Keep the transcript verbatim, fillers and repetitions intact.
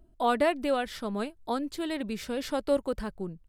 Order দেওয়ার সময় অঞ্চলের বিষয়ে সতর্ক থাকুন।